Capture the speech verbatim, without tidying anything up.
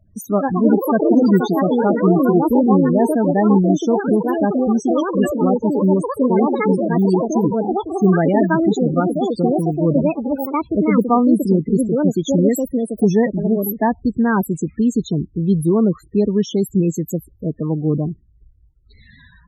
будет сотрудничать с штатными территориями для создания еще трех тысяч бесплатных мест в с января две тысячи двадцать четвёртого года. Это дополнительные триста тысяч мест к уже двумстам пятнадцати тысячам, введенных в первые шесть месяцев этого года.